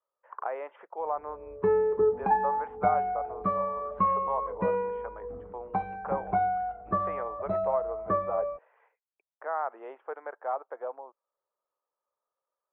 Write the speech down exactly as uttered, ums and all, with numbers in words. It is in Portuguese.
Aí a gente ficou lá no dentro da universidade, lá no, no esqueci o nome agora, como chama isso, tipo um, um, um enfim, os dormitórios da universidade. Cara, e aí a gente foi no mercado, pegamos